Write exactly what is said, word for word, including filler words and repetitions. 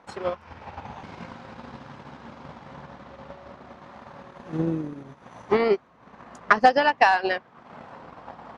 So. Mm. Mm. Assaggia la carne.